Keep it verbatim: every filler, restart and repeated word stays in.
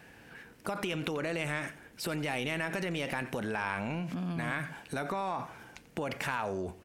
ก็เตรียมตัวได้เลยฮะส่วนใหญ่เนี่ยนะก็จะมีอาการปวดหลังนะแล้วก็ปวดเข่า